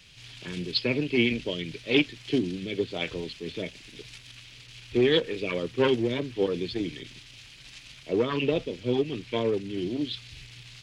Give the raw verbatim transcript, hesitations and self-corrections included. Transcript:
and seventeen point eight two megacycles per second. Here is our program for this evening. A roundup of home and foreign news,